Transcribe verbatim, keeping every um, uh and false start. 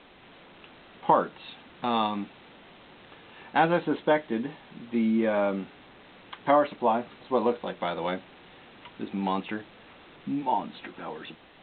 parts. Um, as I suspected, the um, power supply, that's what it looks like, by the way, this monster, monster power supply.